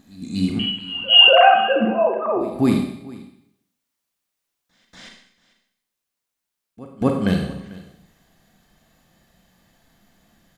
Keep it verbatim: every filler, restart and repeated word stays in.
imปุยบทหนึ่ง